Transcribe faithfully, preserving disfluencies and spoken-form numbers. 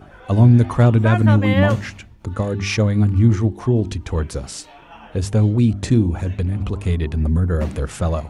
Along the crowded avenue we marched, the guards showing unusual cruelty towards us, as though we too had been implicated in the murder of their fellow.